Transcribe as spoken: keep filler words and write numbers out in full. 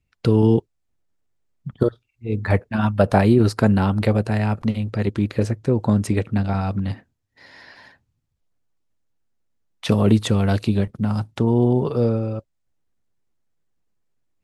तो जो ये घटना आप बताई उसका नाम क्या बताया आपने, एक बार रिपीट कर सकते हो, कौन सी घटना कहा आपने? चौड़ी चौड़ा की घटना तो